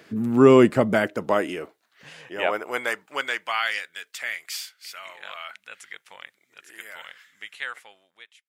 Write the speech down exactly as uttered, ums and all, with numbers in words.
really come back to bite you. You know, yep. when when they when they buy it and it tanks. So yeah, uh, that's a good point. That's a good yeah. point. Be careful which